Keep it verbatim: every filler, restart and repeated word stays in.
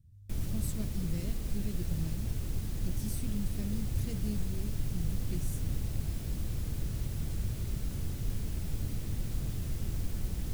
François Hiver, curé de Grenelle, est issu d'une famille très dévouée du Duplessis.